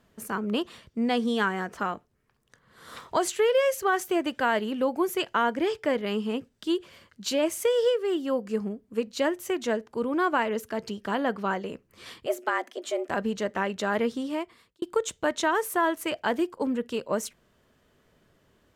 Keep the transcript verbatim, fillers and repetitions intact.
सामने नहीं आया था। ऑस्ट्रेलियाई स्वास्थ्य अधिकारी लोगों से आग्रह कर रहे हैं कि जैसे ही वे योग्य हों वे जल्द से जल्द कोरोना वायरस का टीका लगवा लें। इस बात की चिंता भी जताई जा रही है कि कुछ पचास साल से अधिक उम्र के ऑस्ट्रेलिया